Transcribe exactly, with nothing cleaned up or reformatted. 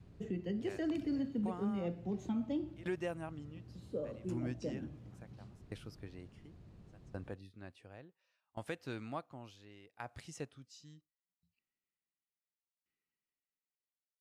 Just a little, little bit only. I put something. Et le dernière minute, so, allez-vous me dire exactement, c'est quelque chose que j'ai écrit, ça ne sonne pas du tout naturel. En fait, euh, moi, quand j'ai appris cet outil